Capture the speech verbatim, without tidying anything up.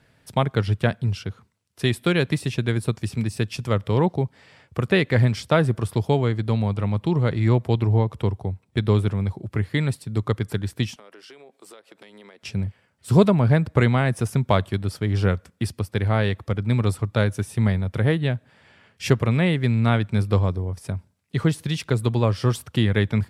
Смарка життя інших. Це історія тисяча дев'ятсот вісімдесят четвертого року про те, як агент Штазі прослуховує відомого драматурга і його подругу-акторку, підозрюваних у прихильності до капіталістичного режиму Західної Німеччини. Згодом агент приймається симпатією до своїх жертв і спостерігає, як перед ним розгортається сімейна трагедія, що про неї він навіть не здогадувався. І хоч стрічка здобула жорсткий рейтинг